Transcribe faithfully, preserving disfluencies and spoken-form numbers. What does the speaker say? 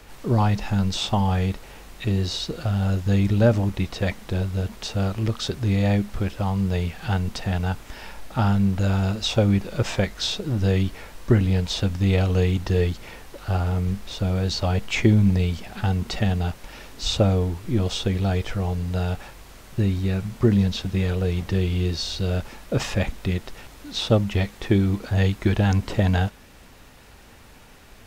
right hand side is uh, the level detector that uh, looks at the output on the antenna, and uh, so it affects the brilliance of the L E D. Um, so as I tune the antenna, so you'll see later on uh, the uh, brilliance of the L E D is uh, affected, subject to a good antenna.